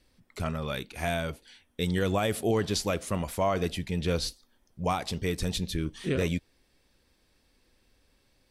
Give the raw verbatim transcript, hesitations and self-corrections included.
kind of like have in your life, or just like from afar that you can just watch and pay attention to, yeah. that you